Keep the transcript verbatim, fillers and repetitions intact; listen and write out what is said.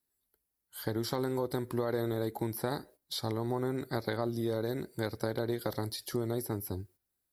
Jerusalengo tenpluaren eraikuntza Salomonen erregealdiaren gertaerarik garrantzitsuena izan zen.